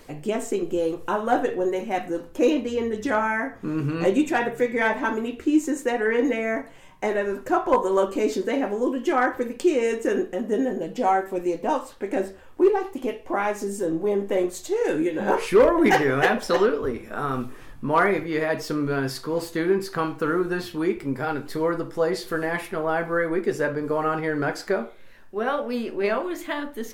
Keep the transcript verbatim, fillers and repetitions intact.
a guessing game. I love it when they have the candy in the jar, mm-hmm. and you try to figure out how many pieces that are in there. And at a couple of the locations, they have a little jar for the kids and, and then in a jar for the adults, because we like to get prizes and win things too, you know. Sure we do, absolutely. Um, Mari, have you had some uh, school students come through this week and kind of tour the place for National Library Week? Has that been going on here in Mexico? Well, we, we always have this